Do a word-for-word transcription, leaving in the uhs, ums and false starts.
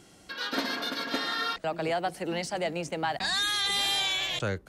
La localidad barcelonesa de Arenys de Mar.